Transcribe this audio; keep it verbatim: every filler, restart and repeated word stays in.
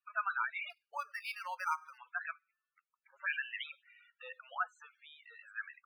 معتمد عليه، والدليل ان هو بيلعب في المنتخب وفعلا لعيب مؤثر في الزمالك.